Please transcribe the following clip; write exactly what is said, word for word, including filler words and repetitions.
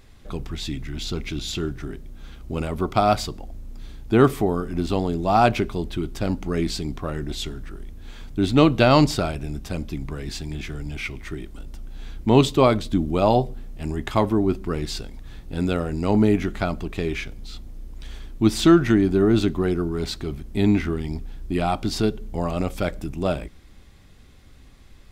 procedures such as surgery whenever possible. Therefore, it is only logical to attempt bracing prior to surgery. There's no downside in attempting bracing as your initial treatment. Most dogs do well and recover with bracing, and there are no major complications. With surgery, there is a greater risk of injuring the opposite or unaffected leg.